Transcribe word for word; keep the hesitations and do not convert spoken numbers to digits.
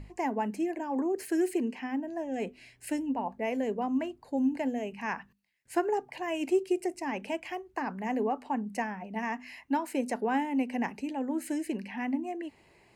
แต่วันที่เรารูดซื้อสินค้านั้นเลยซึ่งบอกได้เลยว่าไม่คุ้มกันเลยค่ะสำหรับใครที่คิดจะจ่ายแค่ขั้นต่ำนะหรือว่าผ่อนจ่ายนะคะนอกเสียจากว่าในขณะที่เรารูดซื้อสินค้านั้นเนี่ยมี